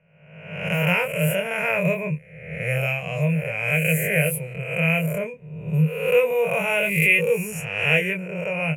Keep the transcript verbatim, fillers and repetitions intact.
अहं रागस्य सूत्रार्थम् उत्तमोपहारं चेतुं साहाय्यं कृतवान्।